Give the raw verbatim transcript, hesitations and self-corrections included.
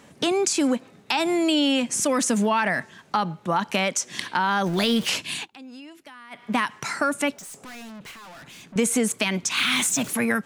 into any source of water, a bucket, a lake, and you've got that perfect spraying power. This is fantastic for your